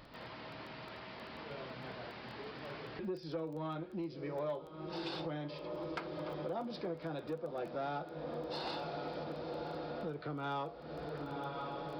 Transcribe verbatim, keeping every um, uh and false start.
This is oh one, it needs to be oil quenched. But I'm just going to kind of dip it like that. Let it come out.